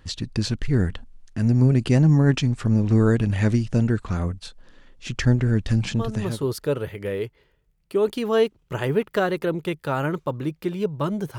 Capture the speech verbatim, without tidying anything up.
It disappeared, and the moon again emerging from the lurid and heavy thunderclouds, she turned her attention to the heavens. महसूस कर रह गए क्योंकि वह एक प्राइवेट कार्यक्रम के कारण पब्लिक के लिए बंद था।